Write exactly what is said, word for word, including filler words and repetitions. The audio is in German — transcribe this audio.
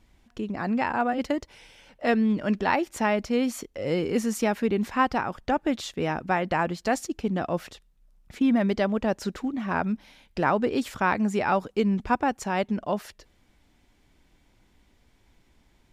gegen angearbeitet. Ähm, und gleichzeitig äh, ist es ja für den Vater auch doppelt schwer, weil dadurch, dass die Kinder oft viel mehr mit der Mutter zu tun haben, glaube ich, fragen sie auch in Papa-Zeiten oft